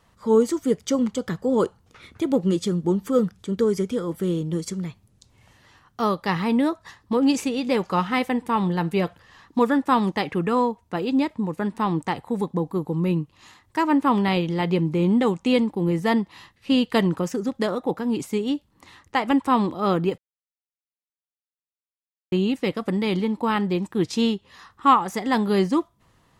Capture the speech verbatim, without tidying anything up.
khối giúp việc chung cho cả Quốc hội. Tiếp mục nghị trường bốn phương, chúng tôi giới thiệu về nội dung này. Ở cả hai nước, mỗi nghị sĩ đều có hai văn phòng làm việc, một văn phòng tại thủ đô và ít nhất một văn phòng tại khu vực bầu cử của mình. Các văn phòng này là điểm đến đầu tiên của người dân khi cần có sự giúp đỡ của các nghị sĩ. Tại văn phòng ở địa lý về các vấn đề liên quan đến cử tri, họ sẽ là người giúp